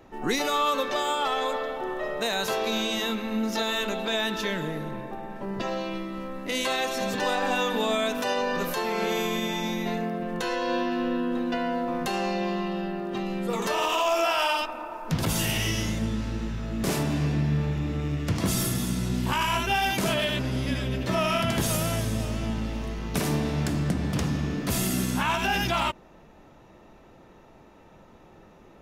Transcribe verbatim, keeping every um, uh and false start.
Read all about their schemes and adventuring. Yes, it's well worth the fee. So roll up the steam. And then wait for you to burn. And then go.